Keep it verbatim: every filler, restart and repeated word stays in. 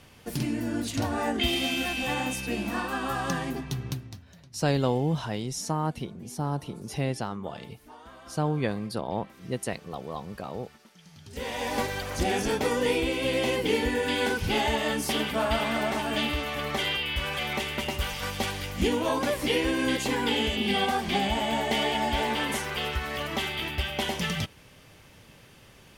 細佬喺沙田沙田車站圍收養咗一隻流浪狗。